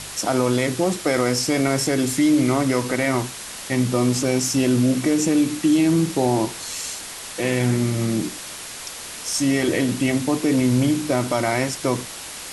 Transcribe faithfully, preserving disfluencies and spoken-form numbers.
a lo lejos, pero ese no es el fin, ¿no? Yo creo. Entonces, si el buque es el tiempo, em, si el, el tiempo te limita para esto,